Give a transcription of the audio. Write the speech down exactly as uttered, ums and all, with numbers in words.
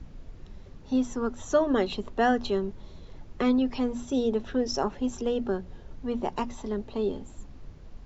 He's worked so much with Belgium, and you can see the fruits of his labour with the excellent players.